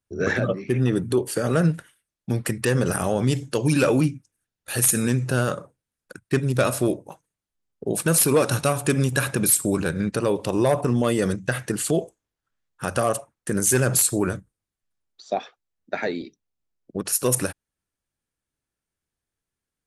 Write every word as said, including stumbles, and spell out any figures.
يعني. فكرتني بالضوء فعلا. ممكن تعمل عواميد طويلة قوي، بحيث ان انت تبني بقى فوق، وفي نفس الوقت هتعرف تبني تحت بسهولة، لان انت لو طلعت المية من تحت لفوق هتعرف تنزلها بسهولة صح، ده حقيقي. وتستصلح